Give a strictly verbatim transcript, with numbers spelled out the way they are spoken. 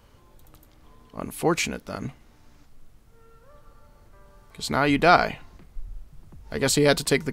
Unfortunate, then. Because now you die. I guess he had to take the